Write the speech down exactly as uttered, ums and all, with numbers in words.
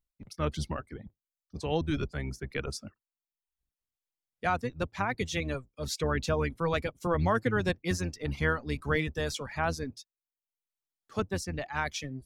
It's not just marketing. Let's all do the things that get us there. Yeah, I think the packaging of, of storytelling for like a, for a marketer that isn't inherently great at this or hasn't put this into action